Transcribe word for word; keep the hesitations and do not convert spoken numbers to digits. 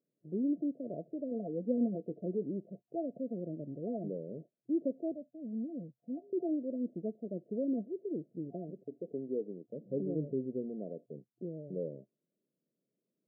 무임승차를 없애달라 얘기하는 것도 결국 이 적자가 커서 그런 건데요. 네. 이 적자를 또 이미 중앙정부랑 지자체가 지원을 해주고 있습니다. 적자 공개해주니까 결국은 대기되는 나라쯤. 네. 네.